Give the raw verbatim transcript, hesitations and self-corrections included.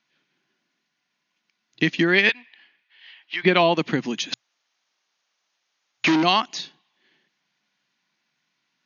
If you're in, you get all the privileges. If you're not,